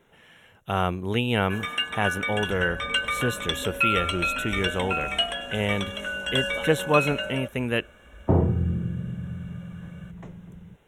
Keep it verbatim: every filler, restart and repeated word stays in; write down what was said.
Um, Liam has an older sister, Sophia, who's two years older. And it just wasn't anything that